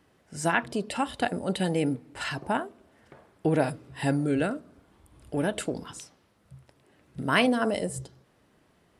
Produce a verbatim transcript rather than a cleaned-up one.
Sagt die Tochter im Unternehmen Papa oder Herr Müller oder Thomas? Mein Name ist